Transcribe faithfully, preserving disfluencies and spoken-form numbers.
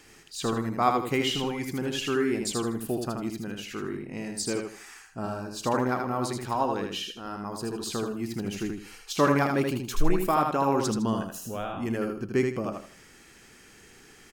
serving in bivocational youth ministry and serving in full-time youth ministry. And so uh, starting out when I was in college, um, I was able to serve in youth ministry, starting out making twenty-five dollars a month, wow. you know, the big buck.